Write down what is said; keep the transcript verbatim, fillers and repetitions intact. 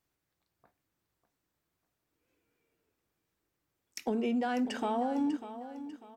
Und in deinem Traum